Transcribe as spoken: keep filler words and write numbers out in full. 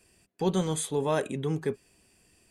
Подано слова і думки